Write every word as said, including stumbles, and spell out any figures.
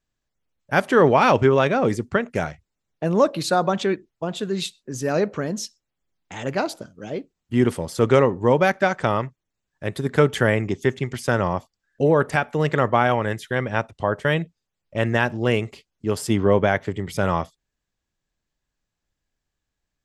After a while, people are like, oh, he's a print guy. And look, you saw a bunch of bunch of these Azalea prints at Augusta, right? Beautiful. So go to rhoback dot com, enter the code TRAIN, get fifteen percent off, or tap the link in our bio on Instagram at the Par Train, and that link, you'll see Rhoback fifteen percent off.